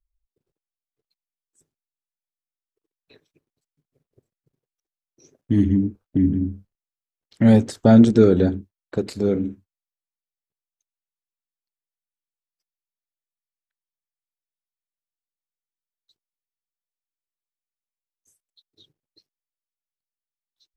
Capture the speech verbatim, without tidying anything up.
Hı hı, hı hı. Evet, bence de öyle. Katılıyorum.